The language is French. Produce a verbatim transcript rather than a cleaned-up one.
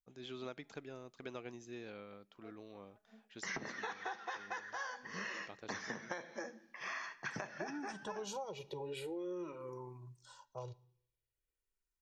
Des Jeux Olympiques très bien, très bien organisés euh, tout le long. euh, je sais pas si euh, t'es- t'es- tu partages cet avis. Oui, oui, je te rejoins, je te rejoins. euh, en